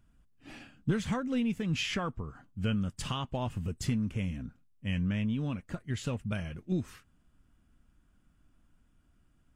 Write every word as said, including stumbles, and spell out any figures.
There's hardly anything sharper than the top off of a tin can. And, man, you want to cut yourself bad. Oof.